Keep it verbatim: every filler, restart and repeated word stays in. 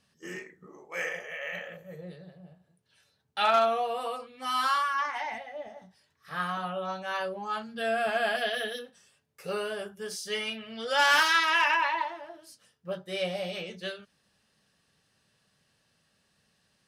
you will. Oh my, how long I wondered, could the sing last but the age of